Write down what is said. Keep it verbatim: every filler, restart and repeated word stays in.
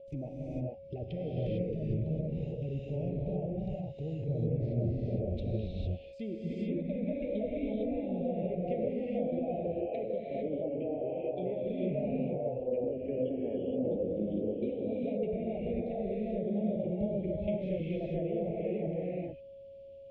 Ma la gente ricorda compromesso. Sì, direttore, infatti in Irlanda che voglio parlare, ecco, le arrivano. Io guardi prima, prima chiamo una domanda che non mi riuscisce a dire la carriera.